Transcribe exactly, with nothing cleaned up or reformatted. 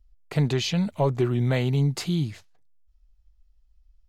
Condition of the remaining teeth.